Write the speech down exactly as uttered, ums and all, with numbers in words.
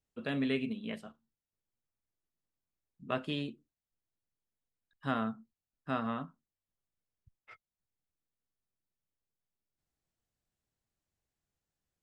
होता है, मिलेगी नहीं ऐसा। बाकी हाँ हाँ हाँ।